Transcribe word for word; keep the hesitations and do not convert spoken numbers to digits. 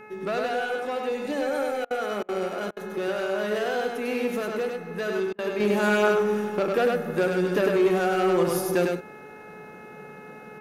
بلى قد جاءتك آياتي فكذبت بها فكذبت بها واستكبرت